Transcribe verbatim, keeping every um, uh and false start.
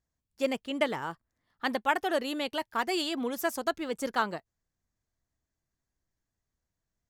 என்ன கிண்டலா? அந்த படத்தோட ரீமேக்ல கதையையே முழுசா சொதப்பி வச்சிருக்காங்க.